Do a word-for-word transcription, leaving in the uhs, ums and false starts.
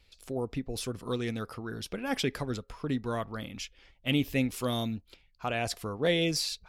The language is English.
for people sort of early in their careers, but it actually covers a pretty broad range. Anything from how to ask for a raise,